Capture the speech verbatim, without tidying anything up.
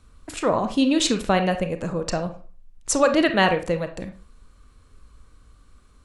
After all, he knew she would find nothing at the hotel. So what did it matter if they went there?